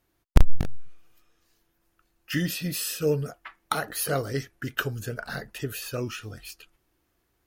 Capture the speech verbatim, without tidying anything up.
Juice's son Akseli becomes an active socialist.